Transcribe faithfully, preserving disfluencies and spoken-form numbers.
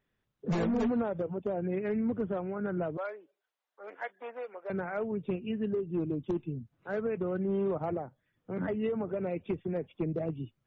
Mu muna da mutane in muka samu wannan labari in hadde zai magana ai we can easily geolocating ai bai da wani wahala in hayye magana yake suna cikin daji